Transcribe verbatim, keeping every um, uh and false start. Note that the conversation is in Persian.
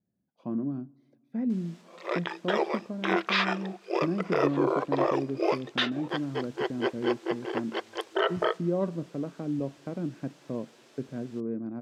خانومم، ولی احساس میکنم که نه اینکه دانش کمتری داشته باشم، نه اینکه مهارت کمتری داشته باشم، بسیار مثلا خلاقترن حتی به تجربه من.